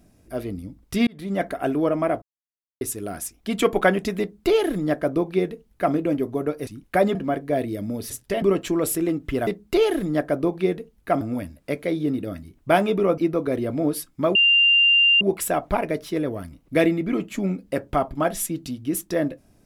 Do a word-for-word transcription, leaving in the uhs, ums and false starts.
Avenue, tidri nyaka aluora mar Selasi. Kichopo kanyo tidhi tir nyaka dhoged kama idonjo godo e kanyo mar gari ya Mos. Stand biro chulo siling pira. Tir nyaka dhoged kama ng'wen eka yie ni donji. Bang'e biro idho gari ya Mos ma wuok saa apar gachiel e wang'e. Gari ni biro chung' e pap mar City gi stand